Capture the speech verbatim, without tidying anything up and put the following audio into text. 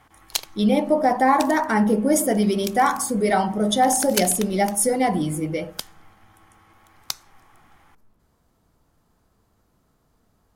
In epoca tarda anche questa divinità subirà un processo di assimilazione ad Iside.